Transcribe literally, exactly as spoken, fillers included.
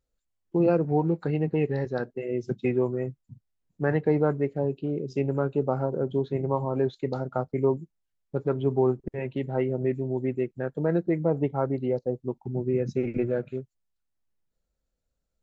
तो यार वो लोग कहीं ना कहीं रह जाते हैं ये सब चीजों में। मैंने कई बार देखा है कि सिनेमा के बाहर जो सिनेमा हॉल है उसके बाहर काफी लोग मतलब जो बोलते हैं कि भाई हमें भी मूवी देखना है, तो मैंने तो एक बार दिखा भी दिया था एक लोग को मूवी ऐसे ही ले जाके।